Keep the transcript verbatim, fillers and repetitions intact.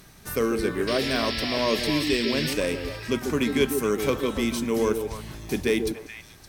Thursday, but right now, tomorrow, Tuesday, and Wednesday look pretty good for Cocoa Beach North to Daytona.